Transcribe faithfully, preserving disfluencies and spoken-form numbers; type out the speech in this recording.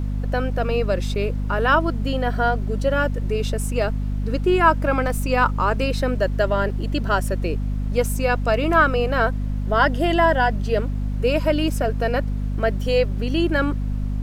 तमे वर्षे अलावुद्दीनः गुजरात् देशस्य द्वितीयाक्रमणस्य आदेशं दत्तवान् इति भासते, यस्य परिणामेन वाघेला राज्यं देहली सल्तनत् मध्ये विलीनम्